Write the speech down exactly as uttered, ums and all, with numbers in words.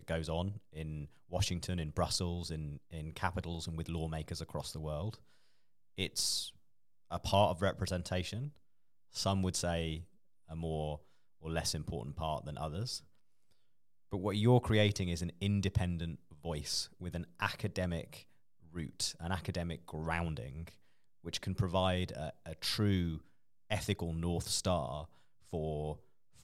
goes on in Washington, in Brussels, in, in capitals and with lawmakers across the world. It's a part of representation. Some would say a more or less important part than others. But what you're creating is an independent voice with an academic root, an academic grounding, which can provide a, a true ethical North Star for